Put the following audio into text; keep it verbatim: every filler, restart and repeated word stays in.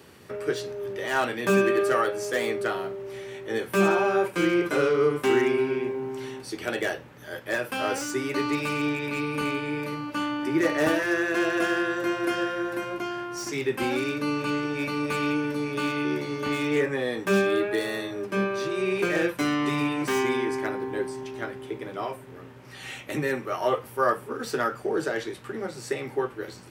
push down and into the guitar at the same time. And then five, three, oh, three. So you kind of got uh, F, uh, C to D, D to F, C to D, and then G bend, G, F, D, C is kind of the notes that you're kind of kicking it off from. And then for our verse and our chorus, actually, it's pretty much the same chord progressions.